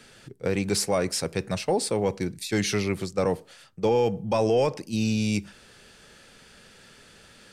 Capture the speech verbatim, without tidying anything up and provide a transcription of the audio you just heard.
Ригас Лайкс опять нашелся, вот, и все еще жив и здоров, до болот и...